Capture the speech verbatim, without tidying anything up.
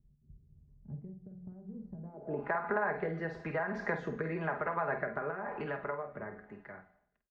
Aquesta fase serà aplicable a aquells aspirants que superin la prova de català i la prova pràctica.